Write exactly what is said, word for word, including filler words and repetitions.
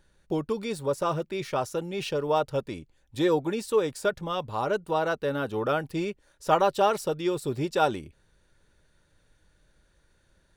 Portuguese વસાહતી શાસનની શરૂઆત હતી, જે ઓગણીસસો એકસઠમાં ભારત દ્વારા તેના જોડાણથી સાડા ચાર સદીઓ સુધી ચાલી.